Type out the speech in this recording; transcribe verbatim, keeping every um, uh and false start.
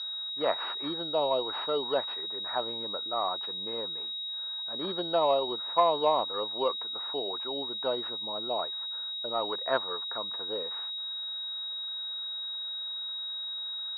Yes, even though I was so wretched in having him at large and near me, and even though I would far rather have worked at the forge all the days of my life than I would ever have come to this.